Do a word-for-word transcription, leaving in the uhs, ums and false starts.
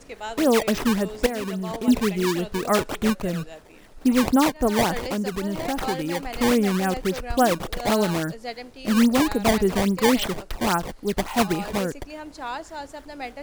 Still, as he had said in his interview with the Archdeacon, he was not the less under the necessity of carrying out his pledge to Eleanor, and he went about his ungracious task with a heavy heart.